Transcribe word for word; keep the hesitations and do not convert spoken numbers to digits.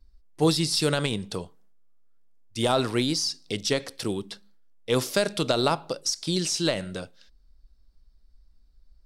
Posizionamento di Al Ries e Jack Truth è offerto dall'app Skillsland.